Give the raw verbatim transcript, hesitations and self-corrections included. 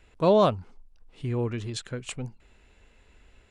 "Go on," he ordered his coachman.